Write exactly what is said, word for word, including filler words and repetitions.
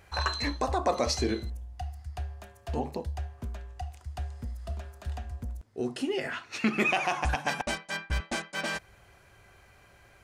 パタパタしてる。ほんと起きねえや